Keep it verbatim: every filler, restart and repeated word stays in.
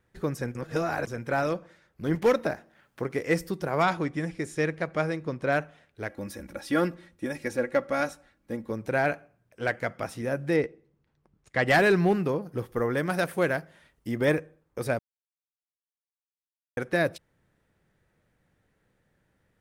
concentrado, no importa, porque es tu trabajo y tienes que ser capaz de encontrar la concentración, tienes que ser capaz de encontrar la capacidad de callar el mundo, los problemas de afuera y ver, o sea, verte a